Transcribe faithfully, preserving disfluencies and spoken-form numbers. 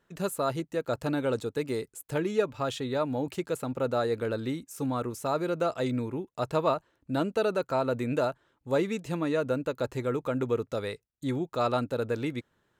ವಿವಿಧ ಸಾಹಿತ್ಯ ಕಥನಗಳ ಜೊತೆಗೆ, ಸ್ಥಳೀಯ ಭಾಷೆಯ ಮೌಖಿಕ ಸಂಪ್ರದಾಯಗಳಲ್ಲಿ ಸುಮಾರು ಸಾವಿರದ ಐನೂರು ಅಥವಾ ನಂತರದ ಕಾಲದಿಂದ ವೈವಿಧ್ಯಮಯ ದಂತಕಥೆಗಳು ಕಂಡುಬರುತ್ತವೆ, ಇವು ಕಾಲಾಂತರದಲ್ಲಿ ವಿಕಸನಗೊಂಡವು.